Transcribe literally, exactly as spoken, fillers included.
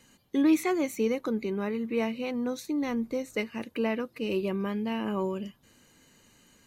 Luisa decide continuar el viaje no sin antes dejar claro que ella manda ahora.